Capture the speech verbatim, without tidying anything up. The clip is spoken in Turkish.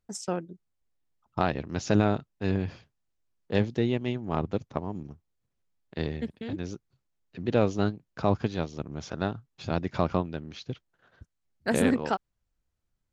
Sordum. Hayır. Mesela e, evde yemeğim vardır, tamam mı? E, Hı hı. hani z- birazdan kalkacağızdır mesela. İşte hadi kalkalım demiştir. E, Aslında o, kal.